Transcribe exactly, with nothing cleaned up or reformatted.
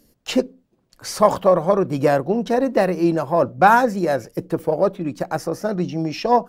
که ساختارها رو دگرگون کرده. در عین حال بعضی از اتفاقاتی رو که اساساً رژیم شاه